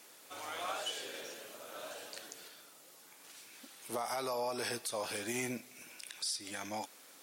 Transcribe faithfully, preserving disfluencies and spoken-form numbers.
و علی آله طاهرین سیما